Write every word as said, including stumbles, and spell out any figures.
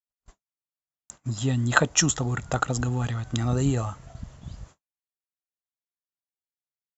я не хочу с тобой так разговаривать мне надоело